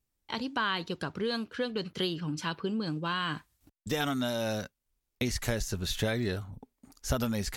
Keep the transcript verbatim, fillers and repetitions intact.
อธิบายเกี่ยวกับเรื่องเครื่องดนตรีของชาวพื้นเมืองว่า Down on the east coast of Australia, southern east